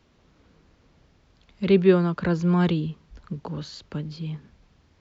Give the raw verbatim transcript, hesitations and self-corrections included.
ребенок розмари господи